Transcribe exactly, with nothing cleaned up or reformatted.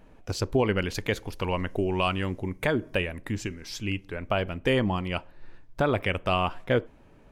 Tässä puolivälissä keskustelua me kuullaan jonkun käyttäjän kysymys liittyen päivän teemaan, ja tällä kertaa käy...